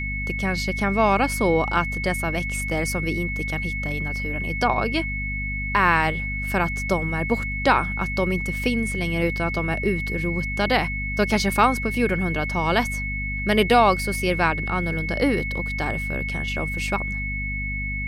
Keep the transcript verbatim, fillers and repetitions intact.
Det kanske kan vara så att dessa växter som vi inte kan hitta i naturen idag är för att de är borta, att de inte finns längre utan att de är utrotade. De kanske fanns på fjortonhundratalet, men idag så ser världen annorlunda ut och därför kanske de försvann.